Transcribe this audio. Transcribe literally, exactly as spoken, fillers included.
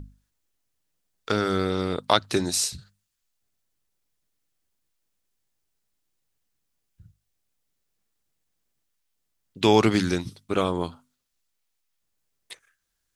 Ee, Akdeniz. Doğru bildin. Bravo.